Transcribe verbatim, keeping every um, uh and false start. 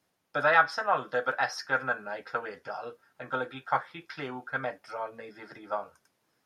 Byddai absenoldeb yr esgyrnynnau clywedol yn golygu colli cliw cymedrol neu ddifrifol.